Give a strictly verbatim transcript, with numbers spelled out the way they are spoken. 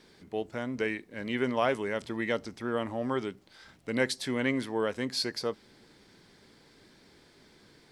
Bullpen, they and even Lively, after we got the three-run homer, the, the next two innings were, I think, six up.